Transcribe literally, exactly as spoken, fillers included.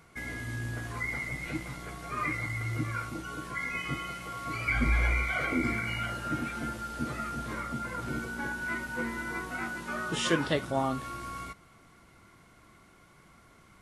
This shouldn't take long.